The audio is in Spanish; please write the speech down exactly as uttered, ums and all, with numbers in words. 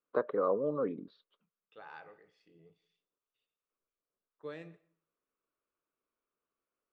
taque va uno y listo. Claro que sí. Cuen-